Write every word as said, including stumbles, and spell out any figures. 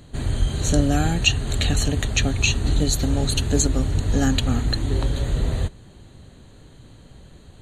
It is a large Catholic church. It is the most visible landmark.